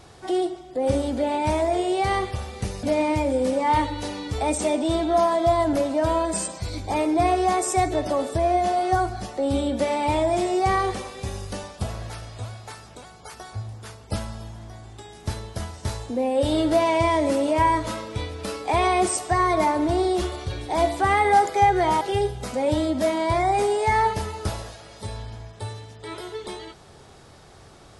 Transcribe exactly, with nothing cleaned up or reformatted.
Belia, Belia, ese libro de mi Dios, en ella siempre confío, Belia. Belia es para mí el faro que ve aquí, Belia.